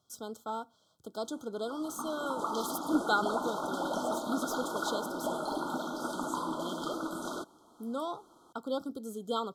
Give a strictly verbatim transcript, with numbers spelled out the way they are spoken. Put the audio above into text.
Освен това, така че определено не са нещо спонтанно, което не се случва често сега. Но, ако някой ме пита за идеална